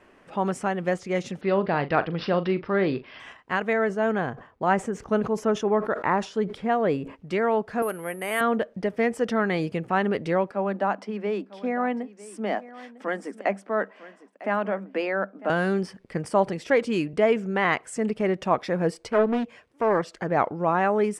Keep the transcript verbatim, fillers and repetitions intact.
Homicide Investigation Field Guide, Doctor Michelle Dupree. Out of Arizona, licensed clinical social worker Ashley Kelly. Daryl Cohen, renowned defense attorney. You can find him at daryl cohen dot t v. Karen Smith, forensics expert, founder of Bare Bones Consulting. Straight to you, Dave Mack, syndicated talk show host. Tell me first about Riley's